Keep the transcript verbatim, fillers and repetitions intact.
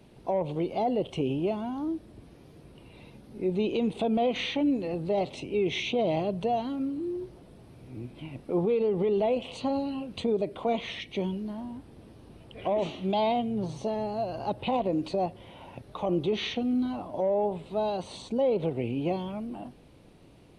of reality, uh, the information that is shared um, will relate uh, to the question uh, of man's uh, apparent uh, condition of uh, slavery. Um,